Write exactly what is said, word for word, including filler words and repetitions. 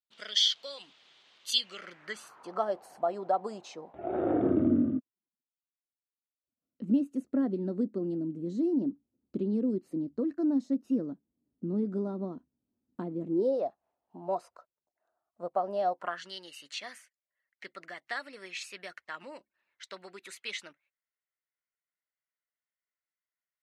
Прыжком тигр достигает свою добычу. Вместе с правильно выполненным движением тренируется не только наше тело, но и голова, а вернее мозг. Выполняя упражнения сейчас, ты подготавливаешь себя к тому, чтобы быть успешным